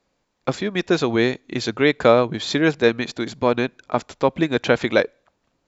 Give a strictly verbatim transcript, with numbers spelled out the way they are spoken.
A few metres away is a grey car with serious damage to its bonnet after toppling a traffic light